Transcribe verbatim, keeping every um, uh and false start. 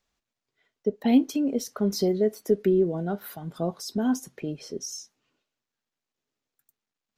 The painting is considered to be one of Van Gogh's masterpieces.